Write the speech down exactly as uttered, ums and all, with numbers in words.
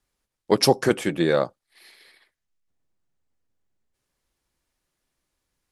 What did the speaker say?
O çok kötüydü ya.